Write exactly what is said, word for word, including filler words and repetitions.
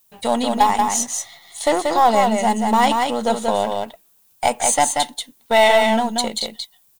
Tony Banks, Phil Collins, and Mike Rutherford, except where noted.